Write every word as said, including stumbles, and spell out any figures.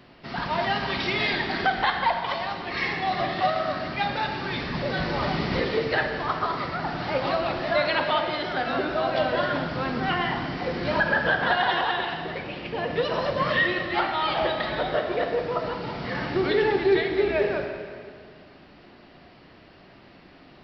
I am the king! I am the king, motherfucker! You got that to me! He's gonna fall. Hey, they're gonna fall through the sunroof. We're gonna be taking it!